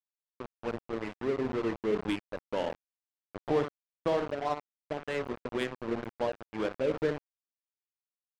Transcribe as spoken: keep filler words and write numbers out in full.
was a really, really good weekend golf. Of course, started off Sunday with the win for Women's Golf in the U S Open.